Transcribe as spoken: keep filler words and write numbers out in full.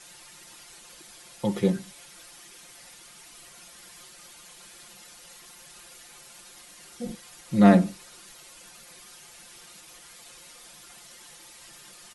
Okay. Nein.